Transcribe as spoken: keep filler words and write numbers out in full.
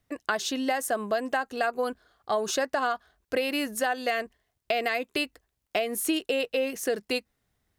आशिल्ल्या संबंदाक लागून अंशतः प्रेरीत जाल्ल्यान एनआयटीक एनसीएए सर्तीक